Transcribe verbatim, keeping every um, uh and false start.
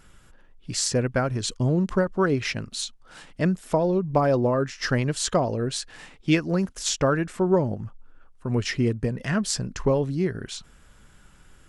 He set about his own preparations, and, followed by a large train of scholars, he at length started for Rome, from which he had been absent twelve years.